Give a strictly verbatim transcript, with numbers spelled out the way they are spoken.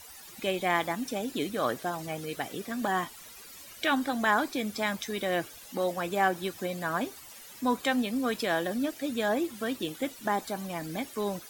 gây ra đám cháy dữ dội vào ngày mười bảy tháng ba. Trong thông báo trên trang Twitter, Bộ Ngoại giao Ukraine nói, một trong những ngôi chợ lớn nhất thế giới với diện tích ba trăm nghìn mét vuông